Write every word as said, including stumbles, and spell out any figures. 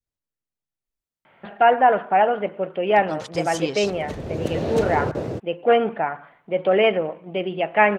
espalda a los parados de Puerto Llano, de Valdepeñas, de Miguel Turra, de Cuenca, de Toledo, de Villacaña.